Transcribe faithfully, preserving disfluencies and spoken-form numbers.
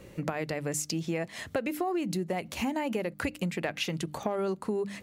biodiversity here. But before we do that, can I get a quick introduction to Coral Koo?